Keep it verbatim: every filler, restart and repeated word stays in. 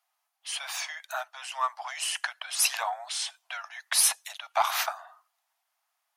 Ce fut un besoin brusque de silence, de luxe et de parfum.